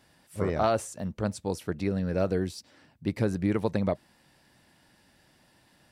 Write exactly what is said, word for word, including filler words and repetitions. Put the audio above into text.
for oh, yeah. us and principles for dealing with others. Because the beautiful thing about